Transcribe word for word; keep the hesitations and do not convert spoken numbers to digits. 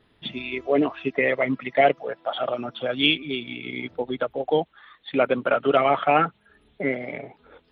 Sí, bueno, sí que va a implicar pues pasar la noche allí y poquito a poco, si la temperatura baja, eh,